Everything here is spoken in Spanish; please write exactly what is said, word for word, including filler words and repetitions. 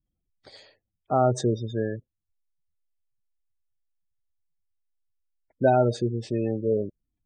Ah, sí, sí, sí. Claro, sí, sí, sí.